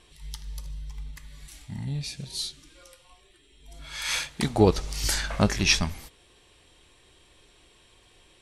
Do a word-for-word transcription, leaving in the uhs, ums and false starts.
Месяц. И год. Отлично.